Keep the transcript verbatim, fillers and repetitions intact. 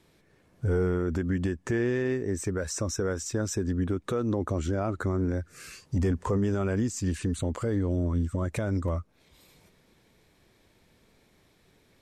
Euh, début d'été, et Sébastien Sébastien c'est début d'automne, donc en général quand il, il est le premier dans la liste, si les films sont prêts, ils vont, ils vont à Cannes, quoi.